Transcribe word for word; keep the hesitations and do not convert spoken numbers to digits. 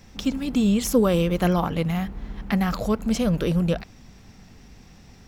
คิดไม่ดีซวยไปตลอดเลยนะอนาคตไม่ใช่ของตัวเองคนเดียว